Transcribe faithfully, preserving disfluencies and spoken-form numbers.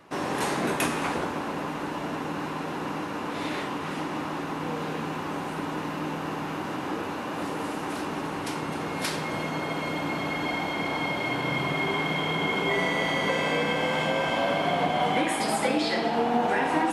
Next station, Reference